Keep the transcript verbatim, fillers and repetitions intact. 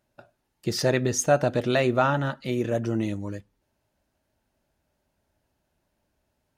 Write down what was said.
che sarebbe stata per lei vana e irragionevole.